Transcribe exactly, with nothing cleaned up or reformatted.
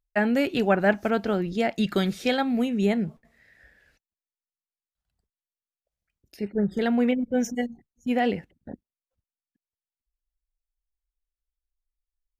grande y guardar para otro día y congelan muy bien. Se congelan muy bien, entonces sí, dale.